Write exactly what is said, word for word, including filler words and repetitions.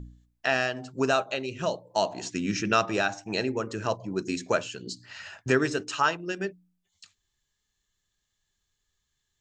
and without any help. Obviously, you should not be asking anyone to help you with these questions. There is a time limit